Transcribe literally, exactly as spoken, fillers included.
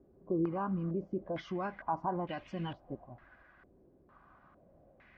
dira minbizi kasuak azaleratzen hasteko.